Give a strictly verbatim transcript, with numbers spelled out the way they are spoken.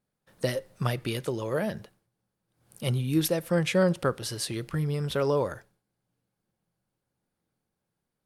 that might be at the lower end. And you use that for insurance purposes, so your premiums are lower.